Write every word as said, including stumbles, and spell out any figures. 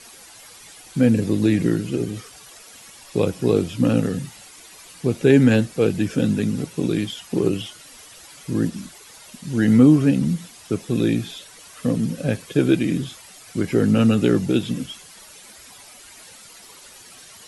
many of the leaders of Black Lives Matter. What they meant by defending the police was re- removing the police from activities which are none of their business.